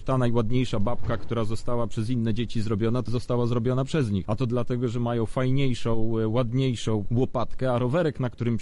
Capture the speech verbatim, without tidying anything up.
Ta najładniejsza babka, która została przez inne dzieci zrobiona, to została zrobiona przez nich. A to dlatego, że mają fajniejszą, ładniejszą łopatkę, a rowerek, na którym